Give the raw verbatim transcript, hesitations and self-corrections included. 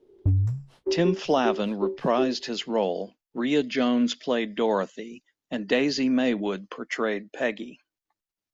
Tim Flavin reprised his role, Rhea Jones played Dorothy, and Daisy Maywood portrayed Peggy.